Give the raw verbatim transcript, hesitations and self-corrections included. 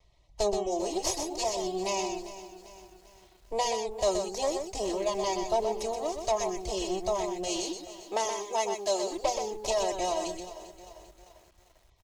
từ mũi xuống giày nàng. Nàng tự giới thiệu là nàng công chúa toàn thiện toàn mỹ mà hoàng tử đang chờ đợi.